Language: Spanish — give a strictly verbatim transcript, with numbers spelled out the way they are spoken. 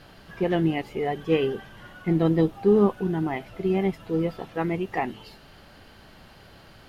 Asistió a la Universidad Yale, en donde obtuvo una maestría en estudios afroamericanos.